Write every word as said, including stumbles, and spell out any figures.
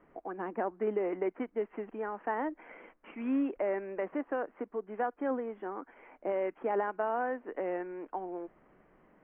on a gardé le, le titre de Février en fête. Puis, euh, ben c'est ça, c'est pour divertir les gens. Euh, puis à la base, euh, on